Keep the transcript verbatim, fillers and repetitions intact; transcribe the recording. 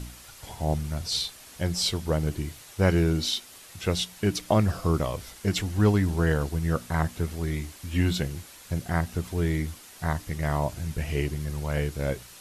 calmness and serenity that is just, it's unheard of. It's really rare when you're actively using and actively acting out and behaving in a way that